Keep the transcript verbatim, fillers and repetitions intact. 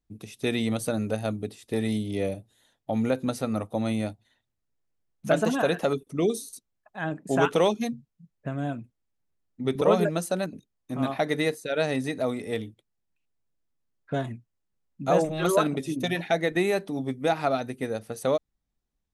بتشتري مثلا ذهب، بتشتري آه، عملات مثلا رقمية. بس فانت انا اشتريتها بفلوس أنا سع... وبتراهن. تمام. بقول بتراهن لك. مثلا ان اه، الحاجة ديت سعرها يزيد او يقل. فاهم. بس او مثلا دلوقتي بتشتري الحاجة ديت وبتبيعها بعد كده، فسواء